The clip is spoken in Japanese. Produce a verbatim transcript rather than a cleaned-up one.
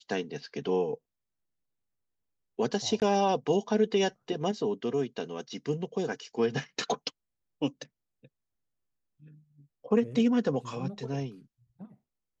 したいんですけど、私はがボーカルでやって、まず驚いたのは自分の声が聞こえないってこと思って。これってえ、今でも自変わ分のってな声がい。聞こえない。